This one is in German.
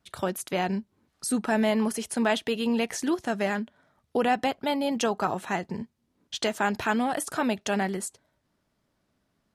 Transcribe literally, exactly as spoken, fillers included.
gekreuzt werden. Superman muss sich zum Beispiel gegen Lex Luthor wehren oder Batman den Joker aufhalten. Stefan Pannor ist Comic-Journalist.